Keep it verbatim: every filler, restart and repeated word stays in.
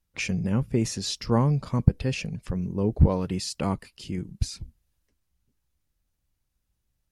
production now faces strong competition from low-quality stock cubes.